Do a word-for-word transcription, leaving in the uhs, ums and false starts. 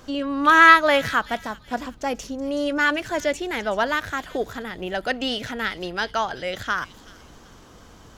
ดีมากเลยค่ะประจับประทับใจที่นี่มากไม่เคยเจอที่ไหนแบบว่าราคาถูกขนาดนี้แล้วก็ดีขนาดนี้มาก่อนเลยค่ะ